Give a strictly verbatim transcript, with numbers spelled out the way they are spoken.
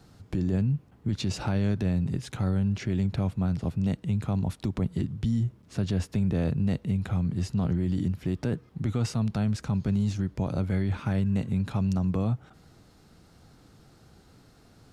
billion, which is higher than its current trailing twelve months of net income of two point eight billion, suggesting that net income is not really inflated, because sometimes companies report a very high net income number